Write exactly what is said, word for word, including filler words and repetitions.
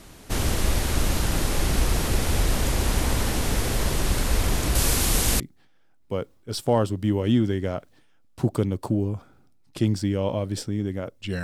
But as far as with B Y U, they got Puka Nacua, Kingsley, obviously. They got Jaren